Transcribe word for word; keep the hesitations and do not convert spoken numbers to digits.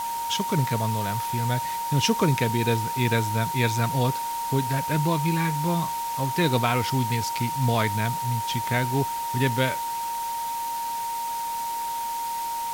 sokkal inkább a Nolan filmek, én sokkal inkább érez, érezdem, érzem ott, hogy de hát ebben a világban, ahol tényleg a város úgy néz ki majdnem, mint Chicago, hogy ebbe